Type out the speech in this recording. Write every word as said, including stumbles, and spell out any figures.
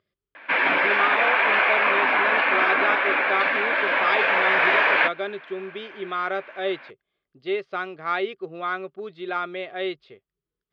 Shimao international plaza एकटा ऊँच साठि मञ्जिलक गगनचुम्बी इमारत अछि जे शाङ्घाइक हुआङपू जिलामे अछि।